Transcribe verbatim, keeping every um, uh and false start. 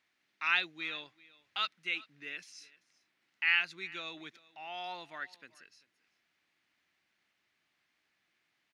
I will update this as we go with all of our expenses.